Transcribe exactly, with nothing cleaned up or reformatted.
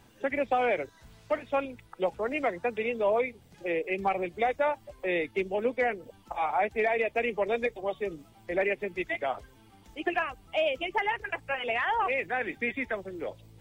Yo quiero saber cuáles son los problemas que están teniendo hoy eh, en Mar del Plata eh, que involucran a, a este área tan importante como es el, el área científica. Disculpa, eh, ¿quieres hablar con nuestro delegado? Eh, dale, sí, sí, estamos en vivo.